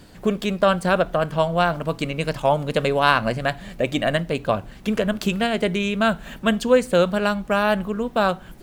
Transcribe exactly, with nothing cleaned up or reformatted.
คุณกินตอนเช้าแบบตอนท้องว่างนะพอกินอันนี้ก็ท้องมันก็จะไม่ว่างแล้วใช่ไหมแต่กินอันนั้นไปก่อนกินกับน้ำขิงน่าจะดีมากมันช่วยเสริมพลังปราณคุณรู้เปล่า